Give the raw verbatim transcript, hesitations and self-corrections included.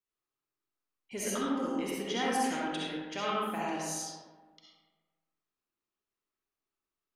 His uncle is the jazz trumpeter Jon Faddis.